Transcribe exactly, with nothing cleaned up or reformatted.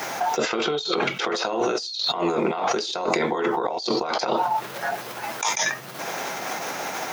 The photos of Tortel lists on the Monopoly-style game board were also blacked out.